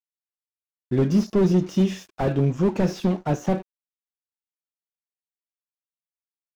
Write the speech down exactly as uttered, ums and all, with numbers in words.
Le dispositif a donc vocation à s'appliquer